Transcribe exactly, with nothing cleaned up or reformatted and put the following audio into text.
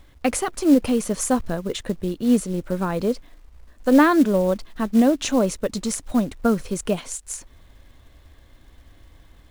Excepting the case of supper, which could be easily provided, the landlord had no choice but to disappoint both his guests.